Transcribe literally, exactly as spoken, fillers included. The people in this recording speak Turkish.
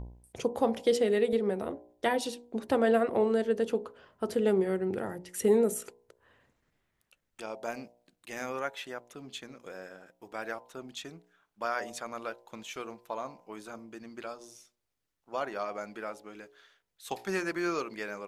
Çok komplike şeylere girmeden. Gerçi muhtemelen onları da çok hatırlamıyorumdur artık. Senin nasıl? Ya ben genel olarak şey yaptığım için, eee, Uber yaptığım için bayağı insanlarla konuşuyorum falan. O yüzden benim biraz var ya ben biraz böyle sohbet edebiliyorum genel